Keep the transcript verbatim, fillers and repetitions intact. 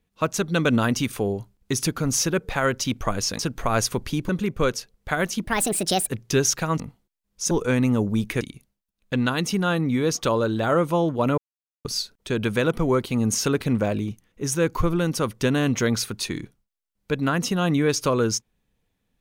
Hot tip number ninety-four is to consider parity pricing. Price for people. Simply put, parity pricing suggests a discount, still earning a weaker fee. A ninety-nine US dollar Laravel one oh one course to a developer working in Silicon Valley is the equivalent of dinner and drinks for two. But ninety-nine US dollars